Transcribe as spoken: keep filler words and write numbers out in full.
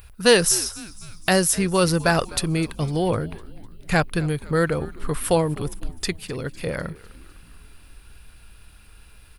This, as he was about to meet a lord, Captain McMurdo performed with particular care.